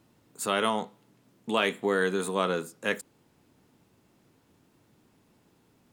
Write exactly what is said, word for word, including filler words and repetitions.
So I don't like where there's a lot of ex